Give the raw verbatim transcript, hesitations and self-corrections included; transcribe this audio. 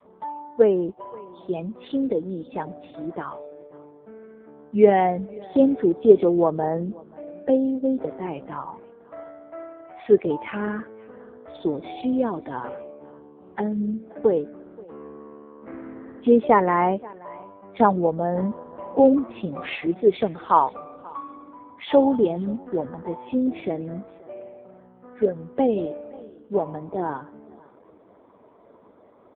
为田青的意向祈祷。愿天主借着我们卑微的代祷，赐给他所需要的恩惠。接下来，让我们恭请十字圣号，收敛我们的心神，准备我们的